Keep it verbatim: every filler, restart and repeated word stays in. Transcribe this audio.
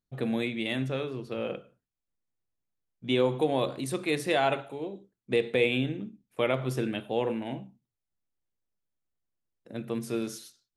que muy bien, ¿sabes? O sea, dio como, hizo que ese arco de Pain fuera pues el mejor, ¿no? Entonces,